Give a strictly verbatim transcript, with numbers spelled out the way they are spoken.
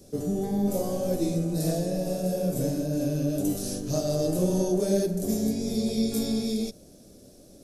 Who art in heaven, hallowed be